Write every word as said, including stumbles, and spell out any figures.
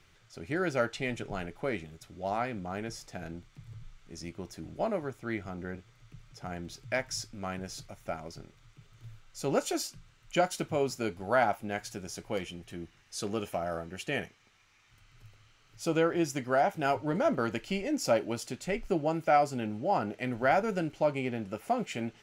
So here is our tangent line equation. It's y minus ten is equal to one over three hundred times x minus one thousand. So let's just juxtapose the graph next to this equation to solidify our understanding. So there is the graph. Now remember, the key insight was to take the one thousand one and rather than plugging it into the function,